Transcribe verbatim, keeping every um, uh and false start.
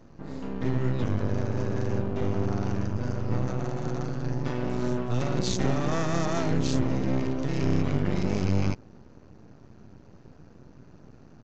We're led by the light, a star sweeping green.